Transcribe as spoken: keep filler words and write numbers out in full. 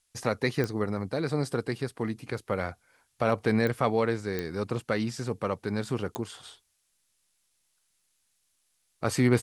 estrategias gubernamentales, son estrategias políticas para, para obtener favores de, de otros países o para obtener sus recursos. Así vive